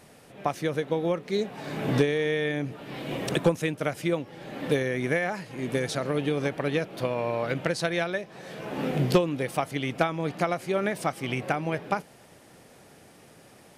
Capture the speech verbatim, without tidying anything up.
Espacios de coworking, de concentración de ideas y de desarrollo de proyectos empresariales, donde facilitamos instalaciones, facilitamos espacios.